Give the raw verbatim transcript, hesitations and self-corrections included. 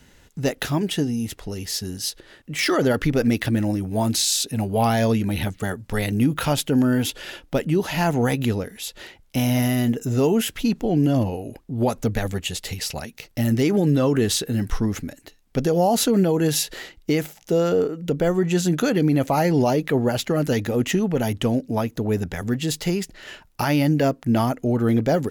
that come to these places, sure, there are people that may come in only once in a while. You might have brand new customers, but you'll have regulars. And those people know what the beverages taste like, and they will notice an improvement. But they'll also notice if the the beverage isn't good. I mean, if I like a restaurant that I go to, but I don't like the way the beverages taste, I end up not ordering a beverage.